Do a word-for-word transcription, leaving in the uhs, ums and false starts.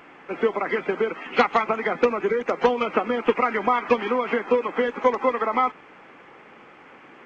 Desceu para receber, já faz a ligação na direita, bom lançamento para Nilmar, dominou, ajeitou no peito, colocou no gramado.